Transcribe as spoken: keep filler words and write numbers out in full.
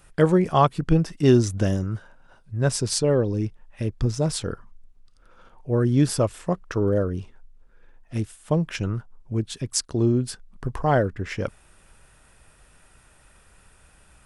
Every occupant is, then, necessarily a possessor, or usufructuary, a function which excludes proprietorship.